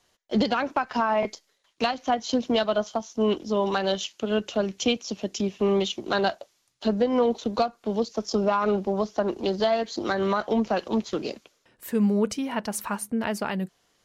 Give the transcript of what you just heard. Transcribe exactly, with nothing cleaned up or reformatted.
der Dankbarkeit. Gleichzeitig hilft mir aber das Fasten, so meine Spiritualität zu vertiefen, mich mit meiner Verbindung zu Gott bewusster zu werden, bewusster mit mir selbst und meinem Umfeld umzugehen. Für Moti hat das Fasten also eine